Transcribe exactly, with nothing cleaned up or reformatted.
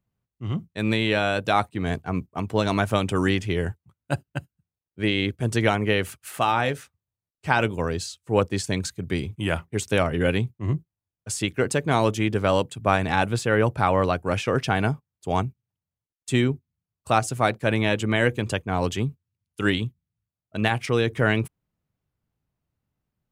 mm-hmm. in the uh, document, I'm I'm pulling on my phone to read here. The Pentagon gave five categories for what these things could be. Yeah. Here's what they are. You ready? Mm-hmm. A secret technology developed by an adversarial power like Russia or China. That's one. Two, classified cutting-edge American technology. Three, a naturally occurring